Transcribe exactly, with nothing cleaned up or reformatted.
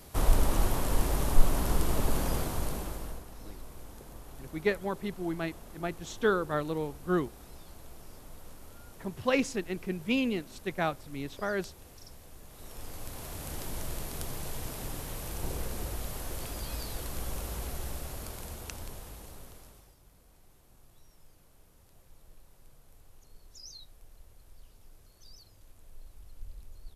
And if we get more people, we might it might disturb our little group. Complacent and convenient stick out to me as far as